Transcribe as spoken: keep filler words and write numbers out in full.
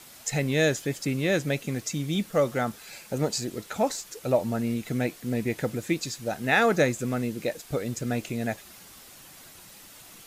ten years, fifteen years making a T V program, as much as it would cost a lot of money, you can make maybe a couple of features for that. Nowadays, the money that gets put into making an F